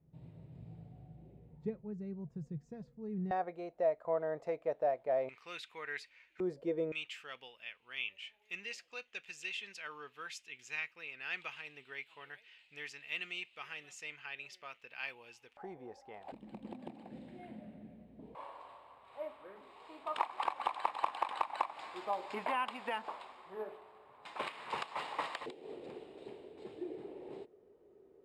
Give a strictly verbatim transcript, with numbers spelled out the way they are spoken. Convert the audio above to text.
Jet was able to successfully navigate that corner and take at that guy in close quarters who's giving me trouble at range. In this clip, the positions are reversed exactly, and I'm behind the gray corner, and there's an enemy behind the same hiding spot that I was the previous game. He's down, he's down.